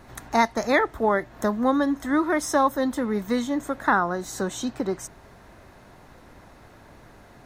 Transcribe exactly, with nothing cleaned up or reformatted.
At the airport, the woman threw herself into revision for college so she could ex-